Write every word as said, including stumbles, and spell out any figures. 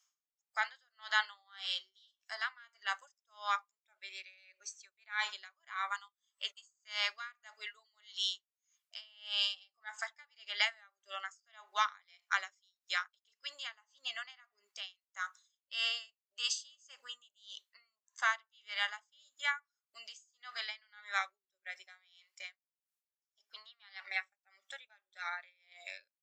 Quando tornò da Noelli, la madre la portò appunto a vedere questi operai che lavoravano e disse: guarda quell'uomo lì, e come a far capire che lei aveva avuto una storia uguale alla figlia e che quindi alla fine non era contenta, e decise quindi di mh, far vivere alla figlia un destino che lei non aveva avuto praticamente, e quindi mi ha, mi ha fatto molto rivalutare